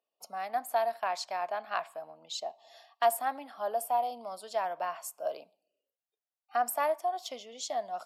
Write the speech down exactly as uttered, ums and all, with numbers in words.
مطمئنم سر خرج کردن حرفمون میشه. از همین حالا سر این موضوع جر و بحث داریم. همسرتان رو چجوری شناخت؟